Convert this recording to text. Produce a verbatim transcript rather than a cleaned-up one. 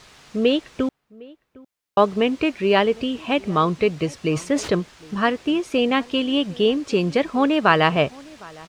Make to augmented reality head mounted display system भारतीय सेना के लिए गेम चेंजर होने वाला है।